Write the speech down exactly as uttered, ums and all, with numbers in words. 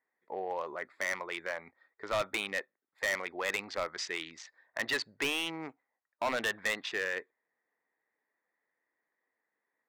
or like family than, because I've been at family weddings overseas, and just being on an adventure